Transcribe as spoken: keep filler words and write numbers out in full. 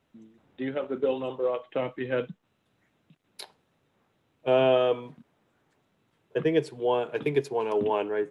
Do you have the bill number off the top of your head? Um, I think it's one. I think it's one oh one, right?